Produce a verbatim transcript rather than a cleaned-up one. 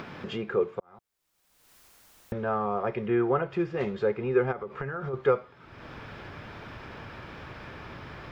G-code file. And uh, I can do one of two things. I can either have a printer hooked up